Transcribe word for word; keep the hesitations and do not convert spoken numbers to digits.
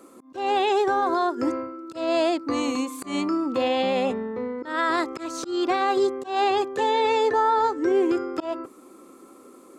手を打って結んで、また開いて手を打って